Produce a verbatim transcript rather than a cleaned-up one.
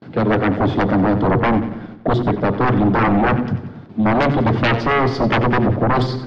chiar dacă am fost la campionatul european, cu spectatori din două mii opt. În momentul de față sunt atât de bucuros